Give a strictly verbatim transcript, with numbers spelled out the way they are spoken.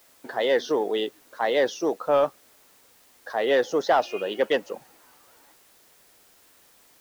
凯叶树为凯叶树科凯叶树下属的一个变种。